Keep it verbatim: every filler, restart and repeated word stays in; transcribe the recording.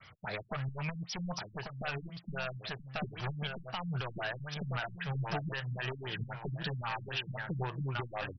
A jako moment si moc představit, představit tam dole, oni mračou den byli na kubře nádrž, nějakou vodu můžovali.